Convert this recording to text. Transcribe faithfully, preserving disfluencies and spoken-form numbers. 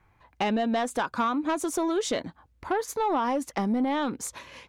M M S dot com has a solution. Personalized M and M's.